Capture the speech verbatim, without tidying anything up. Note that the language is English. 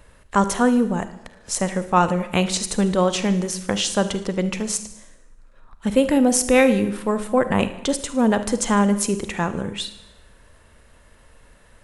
"I'll tell you what," said her father, anxious to indulge her in this fresh subject of interest. "I think I must spare you for a fortnight, just to run up to town and see the travellers."